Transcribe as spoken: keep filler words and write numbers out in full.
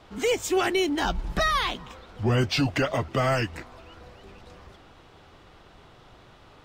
This one in the bag! Where'd you get a bag?